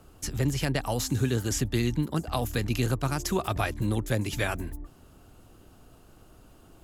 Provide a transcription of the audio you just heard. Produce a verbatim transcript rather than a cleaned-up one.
wenn sich an der Außenhülle Risse bilden und aufwendige Reparaturarbeiten notwendig werden.